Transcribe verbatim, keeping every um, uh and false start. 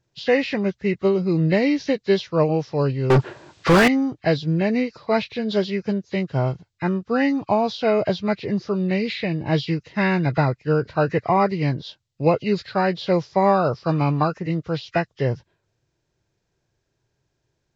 conversation with people who may fit this role for you. Bring as many questions as you can think of, and bring also as much information as you can about your target audience, what you've tried so far from a marketing perspective.